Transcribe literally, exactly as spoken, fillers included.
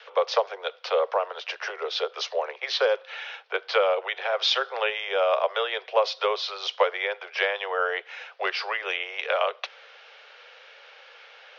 about something that uh, Prime Minister Trudeau said this morning. He said that uh, we'd have certainly uh, a million plus doses by the end of January, which really uh,